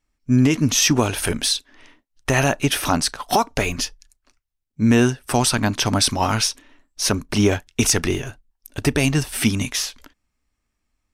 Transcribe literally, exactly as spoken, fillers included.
nitten syvoghalvfems, der er der et fransk rockband med forsangeren Thomas Mraz, som bliver etableret. Og det er bandet Phoenix.